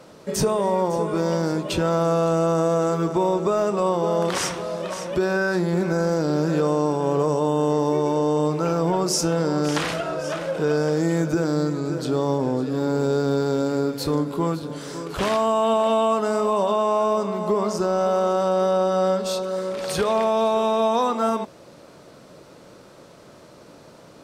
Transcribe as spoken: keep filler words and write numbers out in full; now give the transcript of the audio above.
تا به کرب و بلاست بین یاران حسین، ای دل جای تو کجا؟ کاروان گذشت جانم